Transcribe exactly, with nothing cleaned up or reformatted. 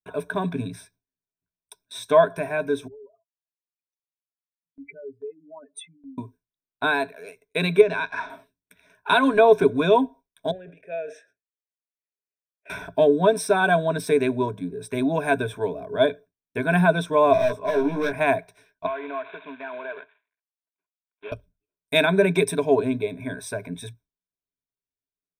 of companies start to have this rollout because they want to, uh, and again, I, I don't know if it will, only because on one side, I want to say they will do this. They will have this rollout, right? They're going to have this rollout of, oh, we were hacked. Oh, you know, our system's down, whatever. Yep. And I'm going to get to the whole end game here in a second. Just